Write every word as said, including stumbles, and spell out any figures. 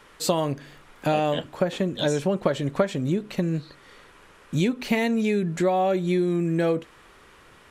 song. Uh, question. Yes. Uh, there's one question. Question. You can, you can you draw you note.